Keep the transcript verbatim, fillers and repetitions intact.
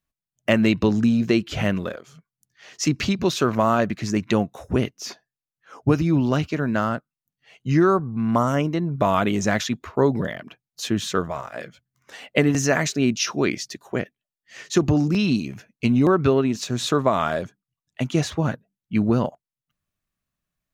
and they believe they can live. See, people survive because they don't quit. Whether you like it or not, your mind and body is actually programmed to survive. And it is actually a choice to quit. So believe in your ability to survive. And guess what? You will.